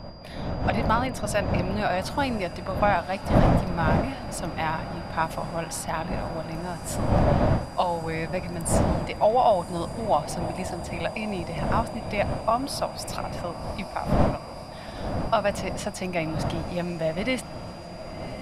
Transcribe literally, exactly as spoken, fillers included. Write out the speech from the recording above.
Og det er et meget interessant emne, og jeg tror egentlig, at det berører rigtig, rigtig mange, som er i et parforhold, særligt over længere tid. Og øh, hvad kan man sige, det overordnede ord, som vi ligesom taler ind i det her afsnit, det er omsorgstræthed i parforhold. Og hvad til, så tænker I måske, jamen hvad vil det